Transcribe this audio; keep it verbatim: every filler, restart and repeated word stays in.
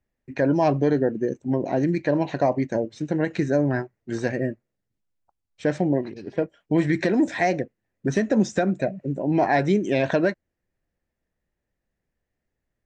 بيتكلموا على البرجر ديت، هم قاعدين بيتكلموا على حاجه عبيطه قوي، بس انت مركز قوي معاهم مش زهقان. شايفهم فاهم، ومش بيتكلموا في حاجه، بس انت مستمتع، انت هم قاعدين يعني خلي بالك.